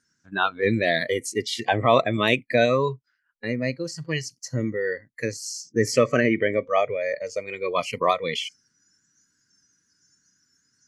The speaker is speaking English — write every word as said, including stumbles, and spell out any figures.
I've not been there. It's it's. I probably I might go. I might go some point in September because it's so funny how you bring up Broadway, as I'm gonna go watch a Broadway show.